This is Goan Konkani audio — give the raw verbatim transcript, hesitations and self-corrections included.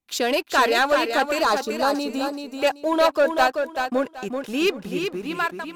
क्षणीक कार्यावळीखातीर आशिल्लो निधी ते उणो करतात म्हूण इतली भिरभिरी मारता.